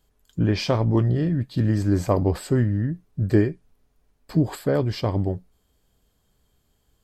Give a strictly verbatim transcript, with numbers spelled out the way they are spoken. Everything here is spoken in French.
Les charbonniers utilisent les arbres feuillus des pour faire du charbon.